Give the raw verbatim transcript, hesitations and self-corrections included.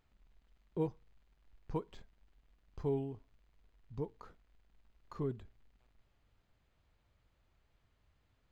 uh, put, pull, book, could.